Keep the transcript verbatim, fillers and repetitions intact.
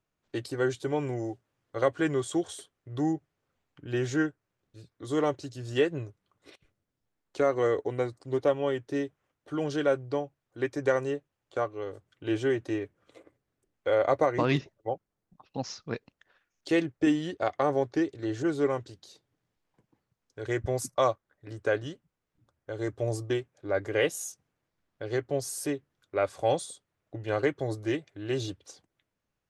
et qui va justement nous rappeler nos sources, d'où les Jeux olympiques viennent, car euh, on a notamment été plongé là-dedans l'été dernier, car euh, les Jeux étaient euh, à Paris, tout Paris, simplement. en France, ouais. Quel pays a inventé les Jeux olympiques? Réponse A, l'Italie. Réponse B, la Grèce. Réponse C, la France. Ou bien réponse D, l'Égypte.